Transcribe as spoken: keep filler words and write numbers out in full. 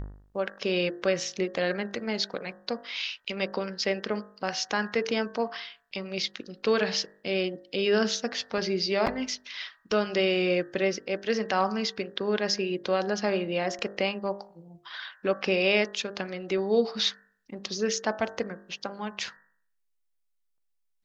porque pues literalmente me desconecto y me concentro bastante tiempo en mis pinturas. Eh, he ido a estas exposiciones donde pres- he presentado mis pinturas y todas las habilidades que tengo, como lo que he hecho, también dibujos. Entonces esta parte me gusta mucho.